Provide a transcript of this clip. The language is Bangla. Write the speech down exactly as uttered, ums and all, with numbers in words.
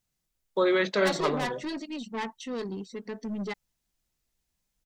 পরিবেশটা বেশ আসলে ভালো হবে। ভার্চুয়াল জিনিস ভার্চুয়ালি সেটা তুমি